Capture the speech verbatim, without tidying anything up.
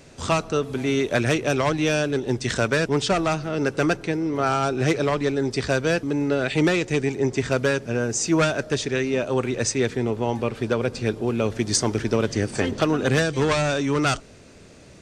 خاطب للهيئة العليا للانتخابات، وإن شاء الله نتمكن مع الهيئة العليا للانتخابات من حماية هذه الانتخابات سواء التشريعية أو الرئاسية في نوفمبر في دورتها الأولى وفي ديسمبر في دورتها الثانية. قانون الإرهاب هو يناقض